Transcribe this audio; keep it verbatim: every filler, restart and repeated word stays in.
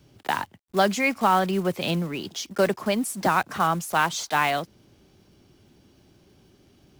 that. Luxury quality within reach. Go to quince.com slash style.